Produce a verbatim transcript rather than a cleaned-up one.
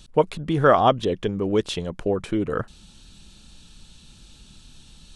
What could be her object in bewitching a poor tutor?